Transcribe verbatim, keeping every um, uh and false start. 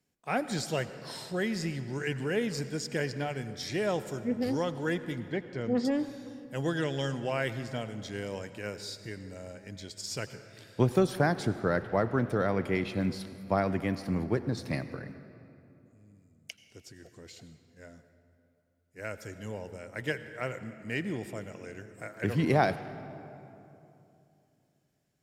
I'm just like crazy enraged that this guy's not in jail for mm-hmm. drug raping victims. Mm-hmm. And we're going to learn why he's not in jail, I guess, in uh, in just a second. Well, if those facts are correct, why weren't there allegations filed against him of witness tampering? That's a good question. Yeah, yeah. If they knew all that, I get. I don't, maybe we'll find out later. I, I if don't you, know. Yeah.